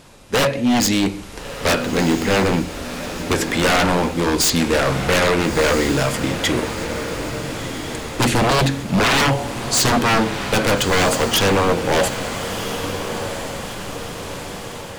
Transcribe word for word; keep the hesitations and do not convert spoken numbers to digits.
that easy, but when you play them with piano, you'll see they're very, very lovely too. If you need more simple repertoire for cello or